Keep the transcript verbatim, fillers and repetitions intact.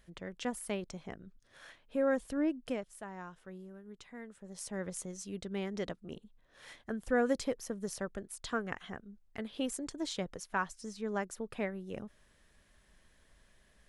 just say to him, 'Here are three gifts I offer you in return for the services you demanded of me,' and throw the tips of the serpent's tongue at him, and hasten to the ship as fast as your legs will carry you."